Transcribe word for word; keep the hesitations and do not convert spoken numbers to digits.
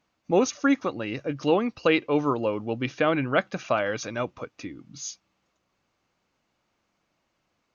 Most frequently, a glowing plate overload will be found in rectifiers and output tubes.